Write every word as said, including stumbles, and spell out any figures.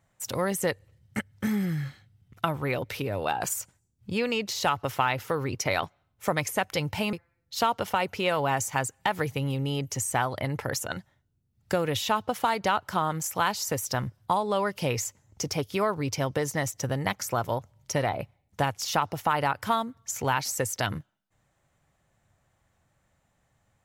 Or is it a real P O S? You need Shopify for retail. From accepting payment, Shopify P O S has everything you need to sell in person. Go to shopify.com slash system, all lowercase, to take your retail business to the next level today. That's shopify.com slash system.